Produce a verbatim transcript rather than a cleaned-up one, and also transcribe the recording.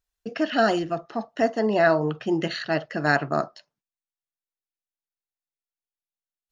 Sicrhau fod popeth yn iawn cyn dechrau'r cyfarfod.